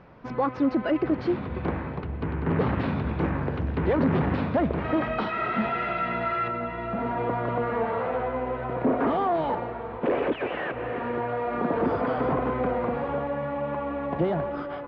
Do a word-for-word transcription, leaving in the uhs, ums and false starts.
box నుంచి బయటకు వచ్చి జయ